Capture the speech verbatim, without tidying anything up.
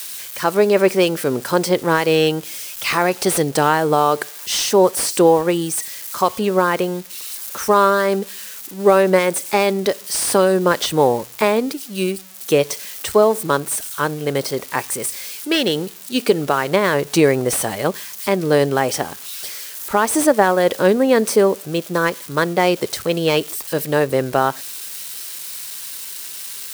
covering everything from content writing, characters and dialogue, short stories, copywriting, crime, romance, and so much more. And you get twelve months unlimited access, meaning you can buy now during the sale and learn later. Prices are valid only until midnight, Monday the twenty-eighth of November.